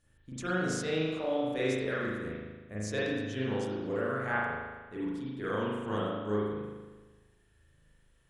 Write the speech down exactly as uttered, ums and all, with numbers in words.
He turned the same calm face to everything and said to the generals that whatever happened, they would keep their own front unbroken.